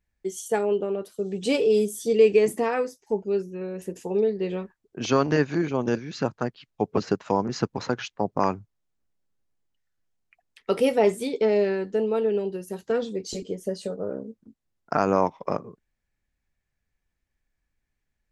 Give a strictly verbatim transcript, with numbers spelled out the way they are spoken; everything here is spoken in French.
Et si ça rentre dans notre budget et si les guest house proposent euh, cette formule déjà. J'en ai vu, j'en ai vu certains qui proposent cette formule, c'est pour ça que je t'en parle. Ok, vas-y, euh, donne-moi le nom de certains, je vais checker ça sur... euh, Alors, euh,